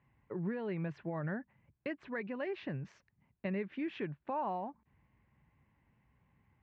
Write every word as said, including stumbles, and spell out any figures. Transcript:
Really, Miss Warner, it's regulations. And if you should fall...